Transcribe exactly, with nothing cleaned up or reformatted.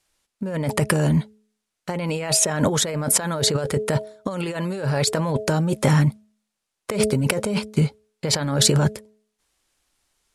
Myönnettäköön. Hänen iässään useimmat sanoisivat, että on liian myöhäistä muuttaa mitään. Tehty mikä tehty, he sanoisivat.